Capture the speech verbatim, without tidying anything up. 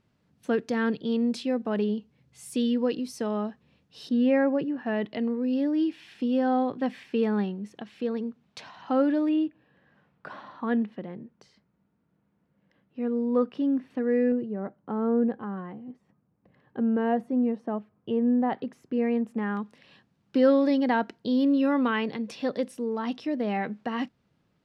Float down into your body, see what you saw, hear what you heard, and really feel the feelings of feeling totally confident. You're looking through your own eyes, immersing yourself in that experience now, building it up in your mind until it's like you're there, back